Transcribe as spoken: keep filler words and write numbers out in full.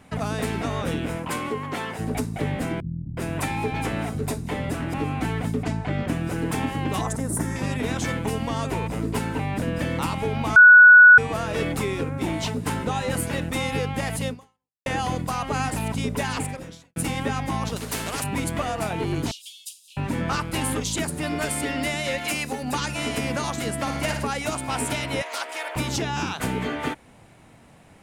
Ножницы режут бумагу, а бумага бывает кирпич. Но если перед этим хотел попасть в тебя с крыши, тебя может разбить паралич. А ты существенно сильнее и бумаги, и ножниц. Но где твое спасение от кирпича?